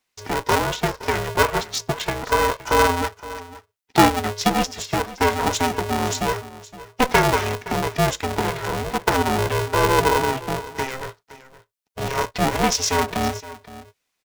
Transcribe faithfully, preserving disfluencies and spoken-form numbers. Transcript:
Strategiasijoittajan porrastuksen kautta toiminut sivistysjohtajana useita vuosia ja tällä hetkellä työskentelen hallintapalveluiden palvelunjohtajana ja työn sisältö